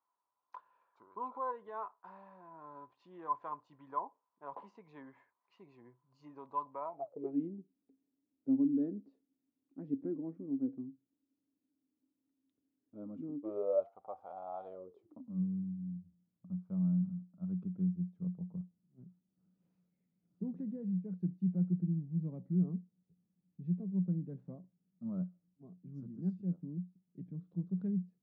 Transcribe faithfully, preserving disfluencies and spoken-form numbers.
Donc voilà les gars, euh, petit, on va faire un petit bilan. Alors qui c'est que j'ai eu Qui c'est que j'ai eu Didier Drogba, Marco Marine, Darren Bent. Ah, j'ai pas eu grand chose en fait. Hein. Ouais, moi je peux, pas, je peux pas faire aller au-dessus. On va faire un, un récapitulatif, tu vois pourquoi. Ouais. Donc les gars, j'espère que ce petit pack opening vous aura plu. Hein. J'étais en compagnie d'Alpha. Ouais. Ouais, je vous dis merci super. À tous. Et puis on se retrouve très très vite.